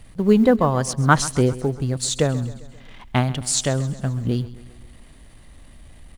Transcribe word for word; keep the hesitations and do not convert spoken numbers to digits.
The window bars must therefore be of stone, and of stone only.